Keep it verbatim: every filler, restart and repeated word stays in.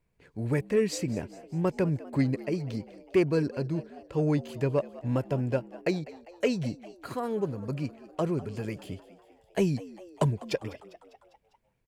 ꯋꯦꯇꯔꯁꯤꯡꯅ ꯃꯇꯝ ꯀꯨꯏꯅ ꯑꯩꯒꯤ ꯇꯦꯕꯜ ꯑꯗꯨ ꯊꯧꯑꯣꯏꯈꯤꯗꯕ ꯃꯇꯝꯗ ꯑꯩ ꯑꯩꯒꯤ ꯈꯥꯡꯕ ꯉꯝꯕꯒꯤ ꯑꯔꯣꯏꯕꯗ ꯂꯩꯈꯤ꯫ ꯑꯩ ꯑꯃꯨꯛ ꯆꯠꯂꯣꯏ꯫